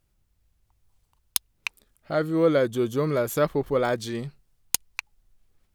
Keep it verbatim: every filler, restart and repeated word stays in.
hafi wole dzodzom le seƒoƒo la dzi.